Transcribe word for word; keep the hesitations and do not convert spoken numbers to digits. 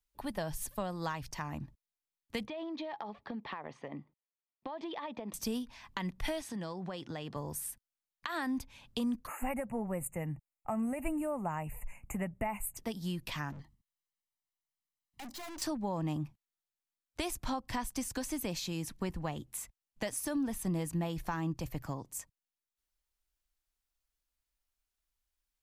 with us for a lifetime. The danger of comparison, body identity and personal weight labels, and incredible wisdom on living your life to the best that you can. A gentle warning. This podcast discusses issues with weight that some listeners may find difficult.